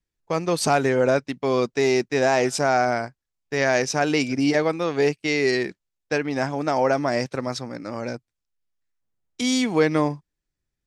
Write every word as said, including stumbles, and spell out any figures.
Cuando sale, ¿verdad? Tipo, te, te da esa, te da esa alegría cuando ves que terminas una obra maestra más o menos, ¿verdad? Y bueno.